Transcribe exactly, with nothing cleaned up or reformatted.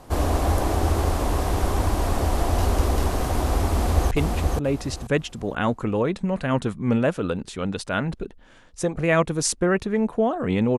Pinch of the latest vegetable alkaloid, not out of malevolence, you understand, but simply out of a spirit of inquiry in order